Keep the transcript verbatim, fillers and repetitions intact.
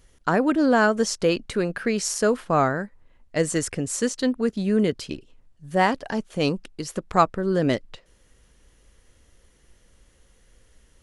I would allow the state to increase so far as is consistent with unity. That, I think, is the proper limit.